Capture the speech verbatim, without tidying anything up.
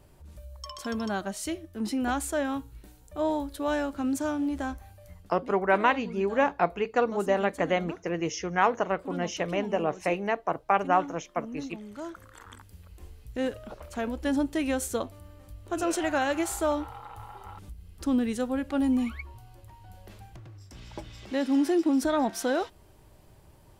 젊은 아가씨, 음식 나왔어요. 오, 좋아요. 감사합니다. El programari lliure aplica el model acadèmic tradicional de reconeixement de la feina per part d'altres participants. 으, 잘못된 선택이었어. 화장실에 가야겠어. 돈을 잊어버릴 뻔했네. 내 동생 본 사람 없어요?